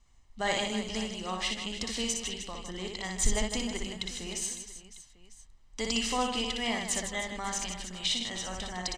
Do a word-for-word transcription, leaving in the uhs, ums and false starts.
by enabling the option Interface Pre-Populate and selecting the interface. The default gateway and subnet mask information is automatically